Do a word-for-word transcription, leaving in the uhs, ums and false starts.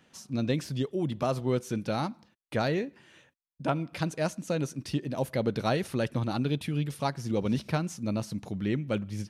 Und dann denkst du dir, oh, die Buzzwords sind da, geil. Dann kann es erstens sein, dass in, in Aufgabe drei vielleicht noch eine andere Theorie gefragt ist, die du aber nicht kannst. Und dann hast du ein Problem, weil du diese